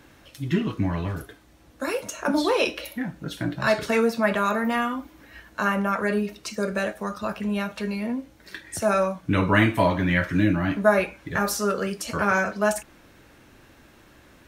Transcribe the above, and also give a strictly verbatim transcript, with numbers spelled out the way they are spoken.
You do look more alert. Right? I'm that's, awake. Yeah, that's fantastic. I play with my daughter now. I'm not ready to go to bed at four o'clock in the afternoon. So no brain fog in the afternoon, right? Right. Yeah. Absolutely. Uh, less